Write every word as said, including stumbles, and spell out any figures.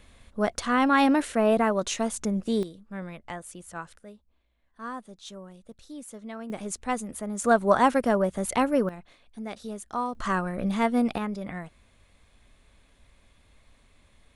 "What time I am afraid I will trust in thee," murmured Elsie softly. Ah, the joy, the peace of knowing that his presence and his love will ever go with us everywhere, and that he has all power in heaven and in earth.